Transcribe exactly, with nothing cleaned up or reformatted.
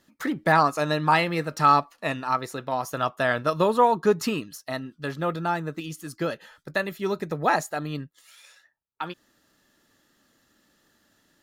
pretty balanced. And then Miami at the top and obviously Boston up there. And th- those are all good teams. And there's no denying that the East is good. But then if you look at the West, I mean, I mean,